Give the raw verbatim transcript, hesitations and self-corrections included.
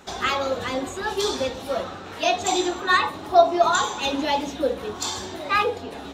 I will, I will serve you with food. Get ready to fly. Hope you all enjoy this food. Thank you.